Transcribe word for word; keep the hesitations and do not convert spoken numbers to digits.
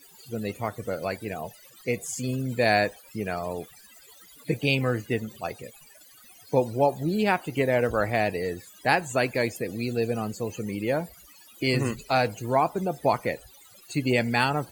when they talked about, like, you know, it seemed that, you know, the gamers didn't like it. But what we have to get out of our head is that zeitgeist that we live in on social media is mm-hmm. a drop in the bucket to the amount of